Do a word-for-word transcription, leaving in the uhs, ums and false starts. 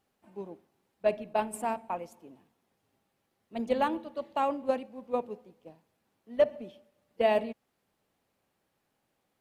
buruk bagi bangsa Palestina. Menjelang tutup tahun dua ribu dua puluh tiga, lebih dari